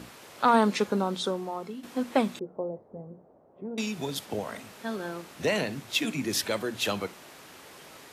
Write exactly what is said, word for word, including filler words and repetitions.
I am Chicken So Maudie, and thank you for listening. Judy was boring. Hello. Then Judy discovered Chumba.